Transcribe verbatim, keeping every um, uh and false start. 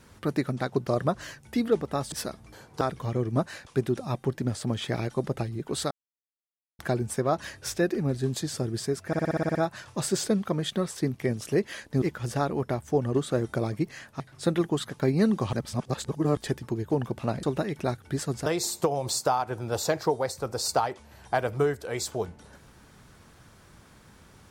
प्रति घण्टाको दरमा तीव्र बतास छ। चार घरहरूमा विद्युत आपूर्तिमा समस्या आएको बताइएको छ। तत्कालीन सेवा स्टेट इमर्जेन्सी सर्भिसेसका असिस्टेन्ट कमिश्नर सिन केन्सले एक हजारवटा फोनहरू सहयोगका लागि सेन्ट्रल कोस्टका कैयन घर क्षति पुगेको उनको भनाइ चल्दा एक लाख बीस हजार। These storms started in the central west of the state and have moved eastward.